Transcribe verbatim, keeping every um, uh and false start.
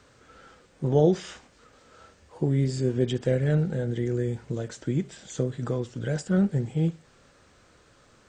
Wolf, who is a vegetarian and really likes to eat, so he goes to the restaurant and he